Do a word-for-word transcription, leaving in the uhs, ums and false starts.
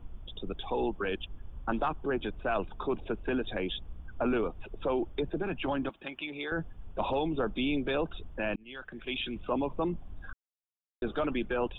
to the toll bridge, and that bridge itself could facilitate a Luas. So it's a bit of joined up thinking here. The homes are being built, uh, near completion, some of them. There's going to be built